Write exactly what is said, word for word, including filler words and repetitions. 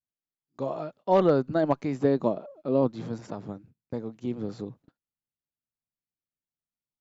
Got all the night markets there got a lot of different stuff one. Like got games also.